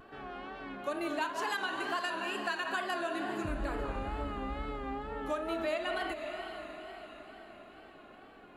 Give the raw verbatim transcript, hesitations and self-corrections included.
కొన్ని లక్షల మంది కళల్ని తన కళ్ళల్లో నింపుకుని ఉంటాడు. కొన్ని వేల మంది